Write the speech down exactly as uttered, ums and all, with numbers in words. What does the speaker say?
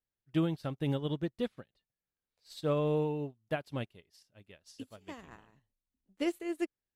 doing something a little bit different. So that's my case, I guess, if I'm making it. This is a